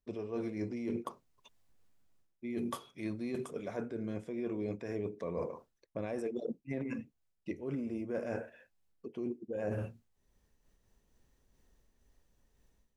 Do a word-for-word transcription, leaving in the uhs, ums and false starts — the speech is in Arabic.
صدر الرجل يضيق يضيق يضيق لحد ما ينفجر وينتهي بالطلاق. فأنا عايزك بقى من هنا تقول لي بقى، تقول لي بقى